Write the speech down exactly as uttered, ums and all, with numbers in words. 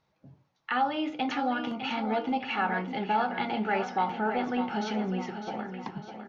Ali's interlocking pan-rhythmic patterns envelop and embrace while fervently pushing the music forward.